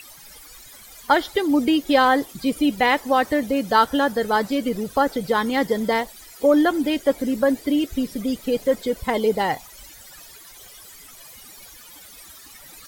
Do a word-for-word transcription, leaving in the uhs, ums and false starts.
अष्टमुडी कयाल, जिसी बैकवाटर दे दाखला दरवाजे दे रूपा च जानेआ जंदा ऐ, कोल्लम दे तकरीबन त्रीह् फीसदी खेतर च फैले दा ऐ।